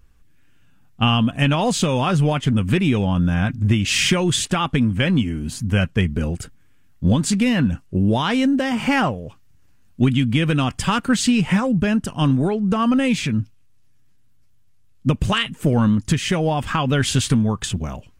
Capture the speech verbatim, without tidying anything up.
Um, and also, I was watching the video on that, the show-stopping venues that they built. Once again, why in the hell would you give an autocracy hell-bent on world domination the platform to show off how their system works well?